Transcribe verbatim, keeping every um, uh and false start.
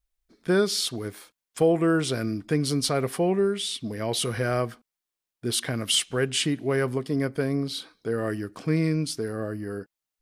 this with folders and things inside of folders. We also have this kind of spreadsheet way of looking at things. There are your cleans, there are your